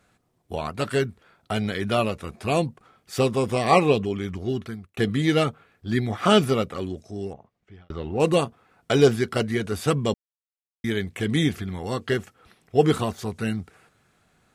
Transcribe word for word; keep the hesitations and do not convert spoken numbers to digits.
وأعتقد أن إدارة ترامب ستتعرض لضغوط كبيرة لمحاذرة الوقوع في هذا الوضع الذي قد يتسبب كبير في المواقف، وبخاصة